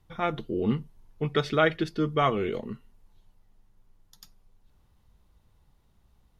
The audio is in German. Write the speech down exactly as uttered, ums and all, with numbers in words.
Hadron und das leichteste Baryon.